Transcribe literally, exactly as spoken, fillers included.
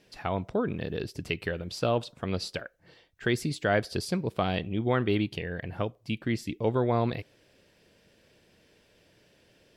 how important it is to take care of themselves from the start. Tracy strives to simplify newborn baby care and help decrease the overwhelm.